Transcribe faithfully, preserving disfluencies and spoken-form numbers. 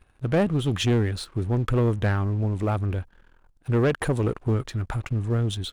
The bed was luxurious, with one pillow of down and one of lavender, and a red coverlet worked in a pattern of roses.